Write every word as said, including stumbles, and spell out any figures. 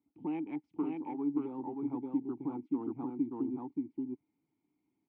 Plant experts always available to help keep your plants growing healthy through the